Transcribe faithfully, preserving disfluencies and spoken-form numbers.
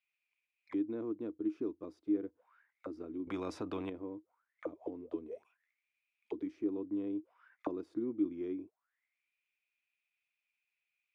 Jedného dňa prišiel pastier a zaľúbila sa do neho a on do nej. Odišiel od nej, ale sľúbil jej,